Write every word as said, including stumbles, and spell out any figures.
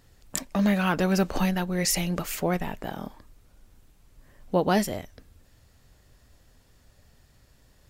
Oh my God, there was a point that we were saying before that though. What was it?